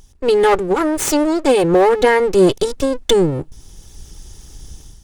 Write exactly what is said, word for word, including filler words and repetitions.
me not one single day more than day eighty-two.